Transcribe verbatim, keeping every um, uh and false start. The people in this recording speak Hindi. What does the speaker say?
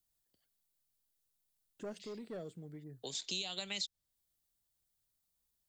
क्या स्टोरी क्या है उस मूवी की? उसकी अगर मैं